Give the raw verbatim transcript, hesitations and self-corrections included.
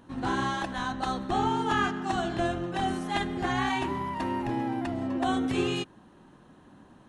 Havana, Balboa, Columbus en Plein. Want die